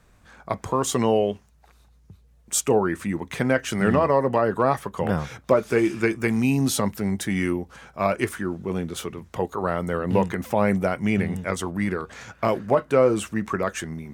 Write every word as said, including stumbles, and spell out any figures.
a personal story for you, a connection. They're mm. not autobiographical, no. but they, they, they mean something to you uh, if you're willing to sort of poke around there and mm. look and find that meaning mm. as a reader. Uh, what does reproduction mean